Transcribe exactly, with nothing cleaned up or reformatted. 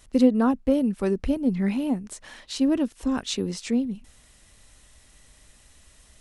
If it had not been for the pin in her hands, she would have thought she was dreaming.